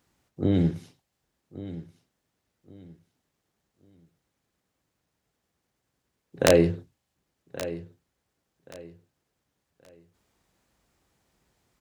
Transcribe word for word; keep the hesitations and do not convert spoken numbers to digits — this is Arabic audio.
إمم، إمم، إمم، إمم. أيوه، أيوه، أيوه، أيوه.